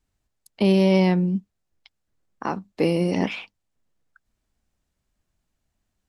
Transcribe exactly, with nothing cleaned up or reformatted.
Em, a ver,